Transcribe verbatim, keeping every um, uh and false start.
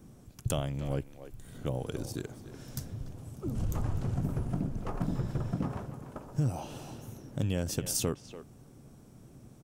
dying like always do. And yes, you have to start